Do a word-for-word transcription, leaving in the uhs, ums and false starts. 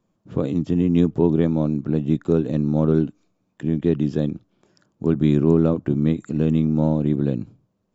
For instance, new program on pedagogical and model curricular design will be rolled out to make learning more relevant